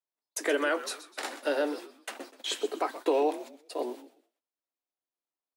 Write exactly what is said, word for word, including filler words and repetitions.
to get them out. Um, just put the back door on